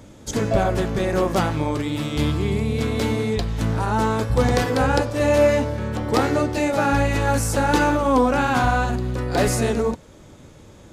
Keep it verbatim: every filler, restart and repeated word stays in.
Culpable pero va a morir. Acuérdate cuando te vayas a morar a ese lugar.